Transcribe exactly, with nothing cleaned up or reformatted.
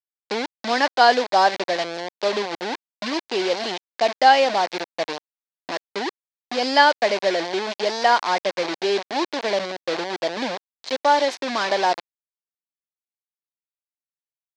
ಮೊಣಕಾಲು ಗಾರ್ಡ್ಗಳನ್ನು ತೊಡುವುದು ಯುಕೆಯಲ್ಲಿ ಕಡ್ಡಾಯವಾಗಿರುತ್ತದೆ ಮತ್ತು ಎಲ್ಲಾ ಕಡೆಗಳಲ್ಲೂ ಎಲ್ಲಾ ಆಟಗಳಿಗೆ ಬೂಟುಗಳನ್ನು ತೊಡುವುದನ್ನು ಶಿಫಾರಸು ಮಾಡಲಾಗುತ್ತದೆ.